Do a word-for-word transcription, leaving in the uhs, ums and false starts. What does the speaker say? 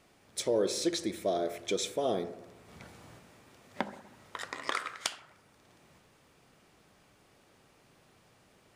Taurus sixty-five, just fine.